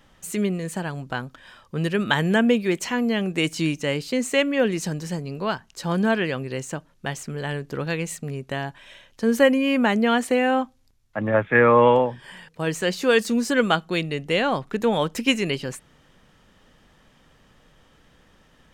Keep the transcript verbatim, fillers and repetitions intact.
말씀 있는 사랑방, 오늘은 만남의 교회 창량대 지휘자이신 세뮤얼 리 전도사님과 전화를 연결해서 말씀을 나누도록 하겠습니다. 전도사님 안녕하세요. 안녕하세요. 벌써 시월 중순을 맞고 있는데요. 그동안 어떻게 지내셨어요?